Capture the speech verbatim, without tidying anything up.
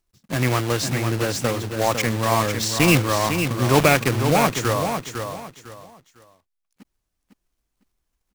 Anyone listening Anyone to this that was watching Raw or seeing Raw, go back and watch Raw.